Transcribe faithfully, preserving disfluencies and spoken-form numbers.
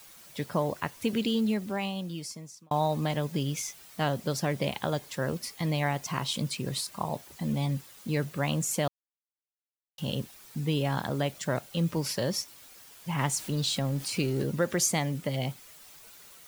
electrical activity in your brain using small metal discs. Uh, those are the electrodes, and they are attached into your scalp. And then your brain cells communicate via electro impulses. It has been shown to represent the